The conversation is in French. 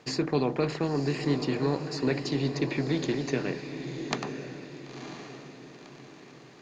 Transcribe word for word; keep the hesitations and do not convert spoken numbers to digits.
Il n'est cependant pas fin définitivement à son activité publique et littéraire.